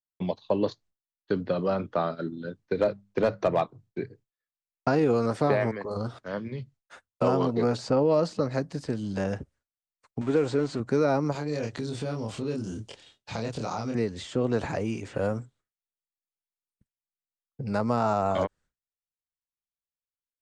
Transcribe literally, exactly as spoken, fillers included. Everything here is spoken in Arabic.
لما تخلص تبدأ بقى انت على- تر- ترتب على ايوه انا فاهمك تعمل، آه، فاهمني؟ هو فاهمك كده. بس هو اصلا حته الكمبيوتر ساينس وكده اهم حاجه يركزوا فيها المفروض ال- الحاجات العمليه للشغل الحقيقي فاهم. انما اه